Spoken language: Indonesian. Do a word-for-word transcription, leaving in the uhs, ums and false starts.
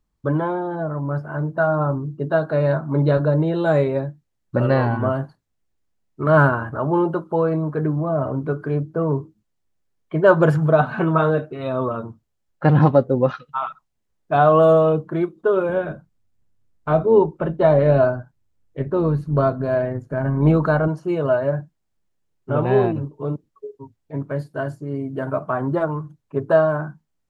Benar, Mas Antam. Kita kayak menjaga nilai ya. Kalau Benar. emas. Nah, namun untuk poin kedua, untuk kripto, kita berseberangan banget ya, Bang. Kenapa tuh, Bang? Ah, Kalau kripto ya, aku percaya itu sebagai sekarang new currency lah ya. Namun Benar. untuk investasi jangka panjang, kita